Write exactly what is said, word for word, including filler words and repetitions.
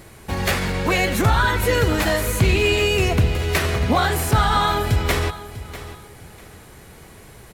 We're drawn to the sea. One song.